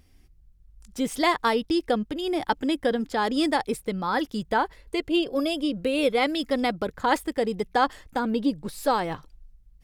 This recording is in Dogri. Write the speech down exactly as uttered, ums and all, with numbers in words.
जिसलै आई टी कंपनी ने अपने कर्मचारियें दा इस्तेमाल कीता ते फ्ही उ'नें गी बेरैह्मी कन्नै बर्खास्त करी दित्ता तां मिगी गुस्सा आया।